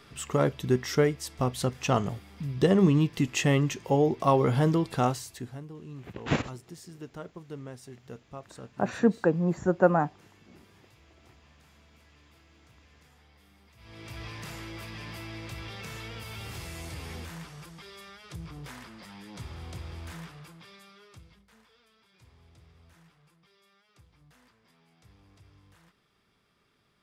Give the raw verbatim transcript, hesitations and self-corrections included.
Subscribe to the Trades PubSub channel. Then we need to change all our handle cast to handle info, as this is the type of the message that PubSub uses. Ошибка, не сатана.